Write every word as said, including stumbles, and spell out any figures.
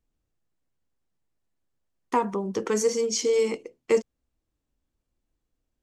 Tá bom, depois a gente